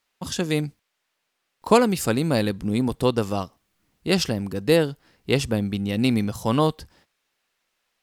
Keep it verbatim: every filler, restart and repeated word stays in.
מחשבים. כל המפעלים האלה בנויים אותו דבר. יש להם גדר, יש בהם בניינים עם מכונות,